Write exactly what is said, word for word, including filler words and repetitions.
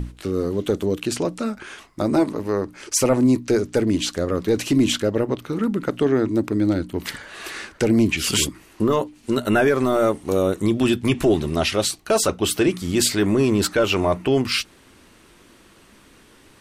вот эта вот кислота, она сравнит термическая обработка. Это химическая обработка рыбы, которая напоминает вот термическую. Ну, наверное, не будет неполным наш рассказ о Коста-Рике, если мы не скажем о том, что